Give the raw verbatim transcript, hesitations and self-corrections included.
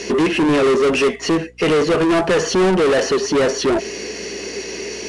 Définir les objectifs et les orientations de l'association.